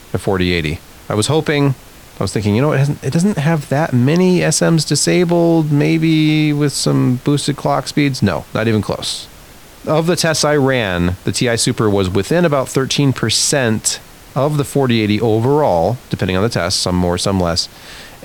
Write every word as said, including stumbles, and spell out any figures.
at forty eighty. I was hoping, I was thinking, you know, it, hasn't, it doesn't have that many S Ms disabled, maybe with some boosted clock speeds. No, not even close. Of the tests I ran, the Ti Super was within about thirteen percent of the forty eighty overall, depending on the test, some more, some less.